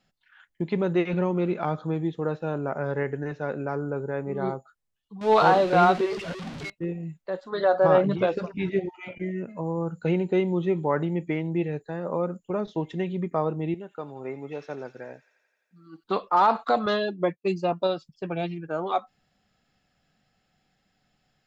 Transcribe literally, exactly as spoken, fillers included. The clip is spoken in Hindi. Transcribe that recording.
क्योंकि मैं देख रहा हूँ मेरी आंख में भी थोड़ा सा ला, रेडनेस, लाल लग रहा है मेरा हम्म, आंख। वो और आएगा, कहीं ना आप कहीं मुझे, टच में ज्यादा हाँ रहेंगे ये तो सब ऐसा होगा। चीजें हो रही हैं, और कहीं ना कहीं मुझे बॉडी में पेन भी रहता है, और थोड़ा सोचने की भी पावर मेरी ना कम हो रही है, मुझे ऐसा लग रहा है। हम्म, तो आपका मैं बेटर एग्जांपल सबसे बढ़िया चीज बता रहा हूँ। आप